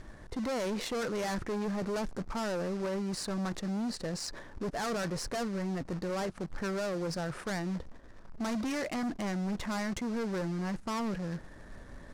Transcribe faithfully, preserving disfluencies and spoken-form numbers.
To-day, shortly after you had left the parlour where you so much amused us, without our discovering that the delightful Perrault was our friend, my dear M M retired to her room, and I followed her.